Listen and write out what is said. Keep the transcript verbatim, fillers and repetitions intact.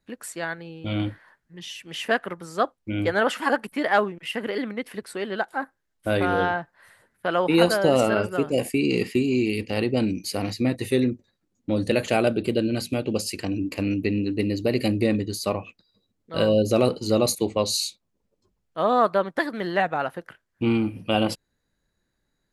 نتفليكس يعني. امم. مش مش فاكر بالظبط امم. يعني، انا بشوف حاجات كتير قوي، مش فاكر ايه اللي من نتفليكس وايه اللي لا. ف ايوه ايوه. فلو في يا حاجه لسه اسطى، في تا- نازله. في في تقريبا انا سمعت فيلم، ما قلتلكش على قبل كده ان انا سمعته، بس كان كان بن- بالنسبه لي كان جامد الصراحه. اه ذا لاست اوف اس. اه، ده متاخد من اللعبه على فكره. امم. انا